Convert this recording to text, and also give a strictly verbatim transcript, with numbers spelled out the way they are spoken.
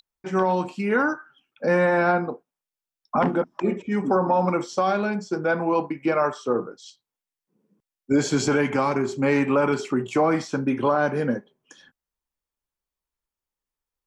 schedule here, and I'm going to mute you for a moment of silence, and then we'll begin our service. This is the day God has made. Let us rejoice and be glad in it.